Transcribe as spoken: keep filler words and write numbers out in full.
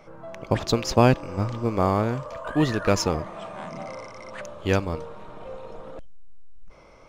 Auch zum zweiten machen wir mal Gruselgasse. Ja, Mann.